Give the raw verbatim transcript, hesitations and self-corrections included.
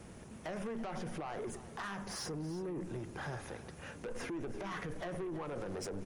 Every butterfly is absolutely perfect, but through the back of every one of them is a